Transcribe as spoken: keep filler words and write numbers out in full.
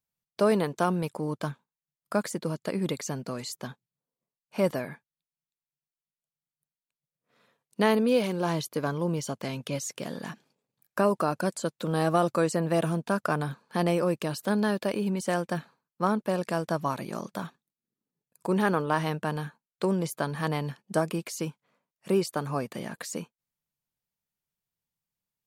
Toinen tammikuuta kaksituhattayhdeksäntoista. Heather. Näen miehen lähestyvän lumisateen keskellä. Kaukaa katsottuna ja valkoisen verhon takana hän ei oikeastaan näytä ihmiseltä, vaan pelkältä varjolta. Kun hän on lähempänä, tunnistan hänen Dougiksi, riistanhoitajaksi.